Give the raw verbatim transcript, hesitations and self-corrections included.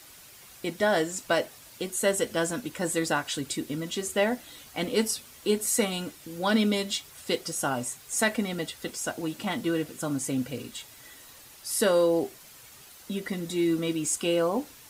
It does, but it says it doesn't because there's actually two images there, and it's it's saying one image fit to size, second image fit to size. Well, you can't do it if it's on the same page. So you can do maybe scale